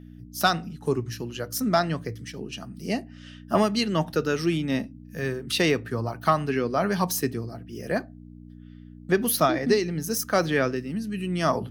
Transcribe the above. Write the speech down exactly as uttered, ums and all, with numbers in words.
sen korumuş olacaksın, ben yok etmiş olacağım diye. Ama bir noktada Ruin'i e, şey yapıyorlar, kandırıyorlar ve hapsediyorlar bir yere. Ve bu sayede elimizde Scadrial dediğimiz bir dünya oluyor.